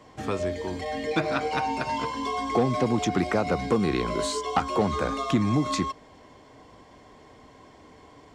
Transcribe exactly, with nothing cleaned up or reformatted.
Fazer conta. Conta multiplicada Bamirindos. A conta que multiplica.